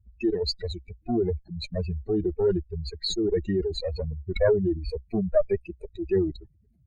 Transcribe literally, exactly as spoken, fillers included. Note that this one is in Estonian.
Kirost kasutab puulõhkumismasin puidu poolitamiseks suure kiiruse asemel hydraulilise pumba tekitatud jõudu.